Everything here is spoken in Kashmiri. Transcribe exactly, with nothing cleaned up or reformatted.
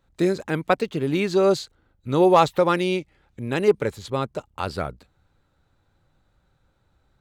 تہنٛز اَمہِ پتٕچ ریلیز ٲس نووو واستوانی، ننے پریتھسما تہٕ آزاد۔